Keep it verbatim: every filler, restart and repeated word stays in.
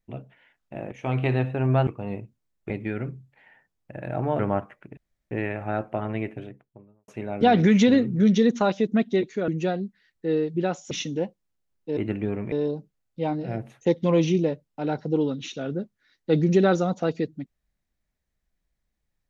E, şu anki hedeflerim ben hani ediyorum. E, ama artık e, hayat bana ne getirecek, bu konuda nasıl Ya ilerlemeyi günceli düşünüyorum. günceli takip etmek gerekiyor. Güncel e, biraz işinde e, Belirliyorum. e, yani Evet. teknolojiyle alakadar olan işlerde. Ya güncel her zaman takip etmek.